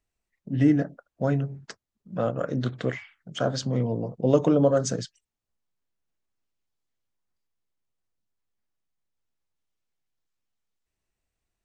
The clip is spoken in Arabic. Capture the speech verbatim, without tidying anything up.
ليه لا؟ واي نوت؟ الدكتور مش عارف اسمه ايه، والله والله كل مره انسى اسمه.